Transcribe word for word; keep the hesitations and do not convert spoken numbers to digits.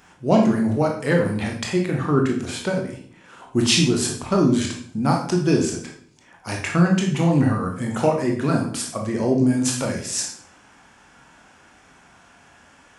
Wondering what errand had taken her to the study, which she was supposed not to visit, I turned to join her and caught a glimpse of the old man's face.